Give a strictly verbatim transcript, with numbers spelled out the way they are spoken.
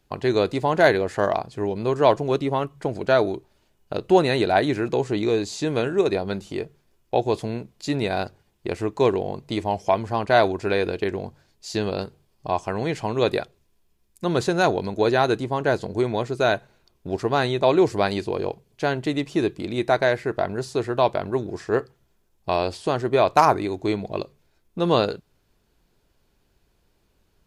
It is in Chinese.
啊，这个地方债这个事儿啊，就是我们都知道，中国地方政府债务，呃，多年以来一直都是一个新闻热点问题，包括从今年也是各种地方还不上债务之类的这种新闻啊，很容易成热点。那么现在我们国家的地方债总规模是在五十万亿到六十万亿左右，占 G D P 的比例大概是百分之四十到百分之五十，呃，算是比较大的一个规模了。那么